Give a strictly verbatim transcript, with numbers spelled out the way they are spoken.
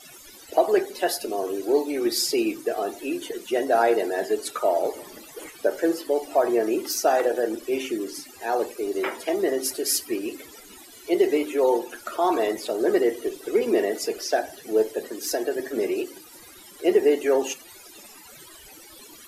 Public testimony will be received on each agenda item as it's called. The principal party on each side of an issue is allocated ten minutes to speak. Individual comments are limited to three minutes except with the consent of the committee. Individuals